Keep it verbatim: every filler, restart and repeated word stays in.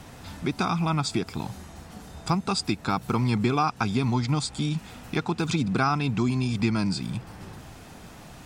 Vytáhla na světlo. Fantastika pro mě byla a je možností, jak otevřít brány do jiných dimenzí.